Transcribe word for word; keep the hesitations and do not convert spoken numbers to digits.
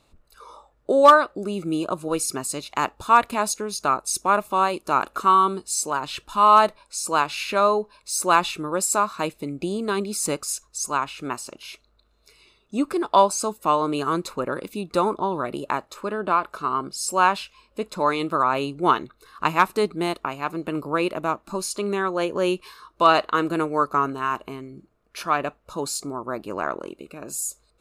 or leave me a voice message at podcasters.spotify.com slash pod slash show slash Marissa hyphen D ninety-six slash message. You can also follow me on Twitter if you don't already at twitter.com slash VictorianVariety1. I have to admit, I haven't been great about posting there lately, but I'm going to work on that and try to post more regularly because